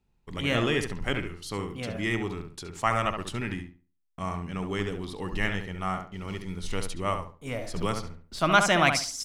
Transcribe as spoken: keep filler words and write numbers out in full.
Like yeah. L A is competitive, so yeah. to be able to, to find that opportunity um, in a way that was organic and not, you know, anything that stressed you out, yeah. it's a blessing. So I'm not saying like